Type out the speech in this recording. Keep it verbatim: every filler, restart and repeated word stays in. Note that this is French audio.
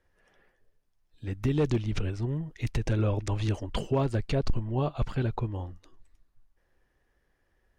Les délais de livraison étaient alors d'environ trois à quatre mois après la commande.